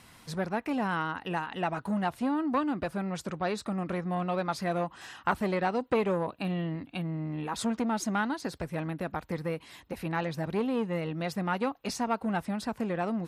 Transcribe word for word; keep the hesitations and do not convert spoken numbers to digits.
Es verdad que la, la, la vacunación, bueno, empezó en nuestro país con un ritmo no demasiado acelerado, pero en, en las últimas semanas, especialmente a partir de, de finales de abril y del mes de mayo, esa vacunación se ha acelerado mucho.